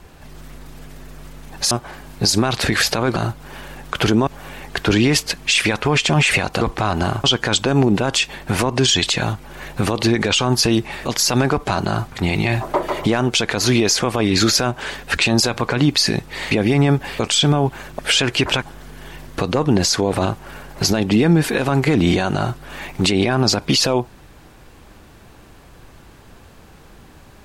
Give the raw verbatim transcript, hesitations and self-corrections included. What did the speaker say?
Zmartwychwstałego, który, który jest światłością świata, Pana, może każdemu dać wody życia, wody gaszącej od samego Pana. Jan przekazuje słowa Jezusa w Księdze Apokalipsy. Objawieniem otrzymał wszelkie pragnienia. Podobne słowa znajdujemy w Ewangelii Jana, gdzie Jan zapisał: